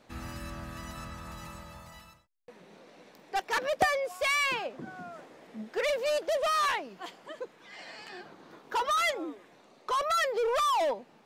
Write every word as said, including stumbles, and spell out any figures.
The captain say, Griffey Devoy. Come on, come on, row.